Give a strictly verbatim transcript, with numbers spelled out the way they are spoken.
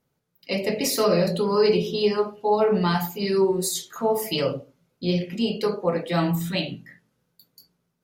Este episodio estuvo dirigido por Matthew Schofield y escrito por John Frink.